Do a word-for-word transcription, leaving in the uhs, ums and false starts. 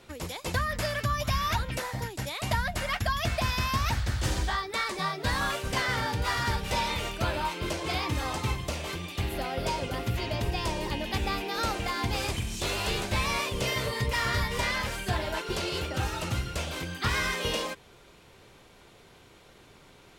こいで、どんずるこいで、どんずらこいで、どんずらこいで。バナナの皮で転んでも、それはすべてあの方のため。知って言うならそれはきっと愛。